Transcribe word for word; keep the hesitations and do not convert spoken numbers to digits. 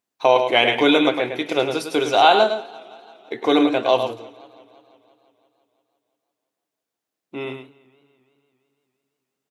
هو يعني كل ما كان في ترانزستورز اعلى كل ما كان افضل. امم